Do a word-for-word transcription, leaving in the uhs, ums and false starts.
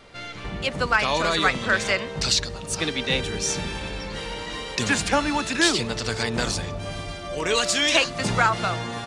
If the lion chose the right person. It's gonna be dangerous. Just tell me what to do. Take this Ralpho.